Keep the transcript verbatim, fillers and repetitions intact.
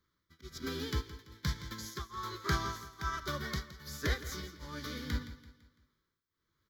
Сон проспати в серці моїм.